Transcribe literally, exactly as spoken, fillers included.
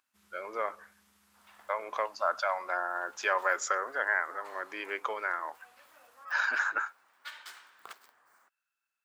Đúng rồi. Không không sợ chồng là chiều về sớm chẳng hạn, xong rồi đi với cô nào.